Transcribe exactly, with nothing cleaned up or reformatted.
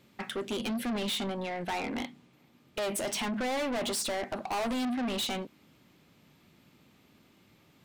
with the information in your environment. It's a temporary register of all the information